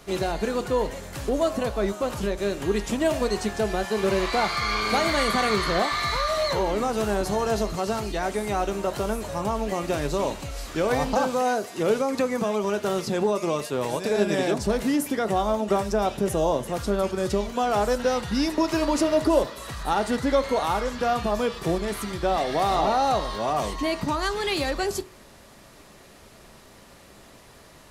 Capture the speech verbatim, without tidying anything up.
그리고 또 오 번 트랙과 육 번 트랙은 우리 준영 군이 직접 만든 노래니까 많이 많이 사랑해주세요. 어, 얼마 전에 서울에서 가장 야경이 아름답다는 광화문 광장에서 여인들과 아하. 열광적인 밤을 보냈다는 제보가 들어왔어요. 어떻게 된 일이죠? 저희 비스트가 광화문 광장 앞에서 사천여 분의 정말 아름다운 미인분들을 모셔놓고 아주 뜨겁고 아름다운 밤을 보냈습니다. 와우. 와우. 와우. 네, 광화문을 열광시